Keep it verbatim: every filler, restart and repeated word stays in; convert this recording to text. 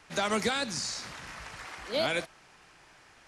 Damerkads. Yeah.